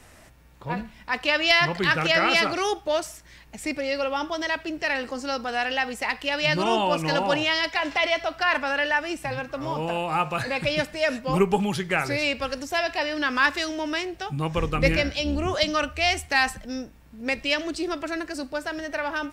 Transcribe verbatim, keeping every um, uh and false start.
¿Cómo? Aquí había, no, aquí había grupos, sí, pero yo digo, lo van a poner a pintar en el consulado para darle la visa. Aquí había no, grupos no. que lo ponían a cantar y a tocar para darle la visa a Alberto Mota. Oh, ah, pa... En aquellos tiempos. Grupos musicales. Sí, porque tú sabes que había una mafia en un momento. No, pero también. De que en, en, en orquestas metían muchísimas personas que supuestamente trabajaban